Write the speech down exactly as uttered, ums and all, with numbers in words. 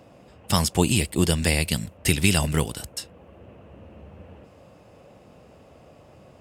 fanns på Ekuddenvägen till villaområdet.